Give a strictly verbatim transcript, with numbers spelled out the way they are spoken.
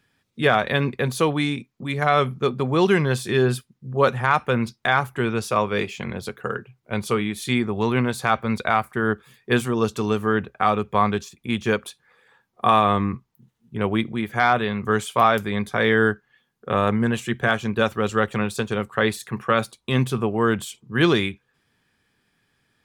Yeah, and and so we we have the, the wilderness is what happens after the salvation has occurred. And so you see the wilderness happens after Israel is delivered out of bondage to Egypt. Um, you know, we, we've had in verse five the entire uh, ministry, passion, death, resurrection, and ascension of Christ compressed into the words, really,